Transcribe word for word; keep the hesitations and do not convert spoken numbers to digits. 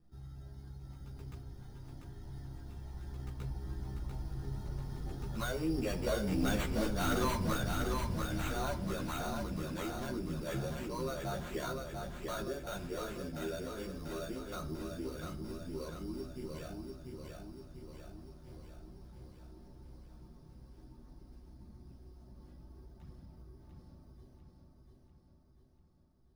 Main gagal di masa aroma aroma saat jamaah menunaikan ibadah sholat asar pada tanggal sembilan Februari tahun dua ribu dua puluh tiga.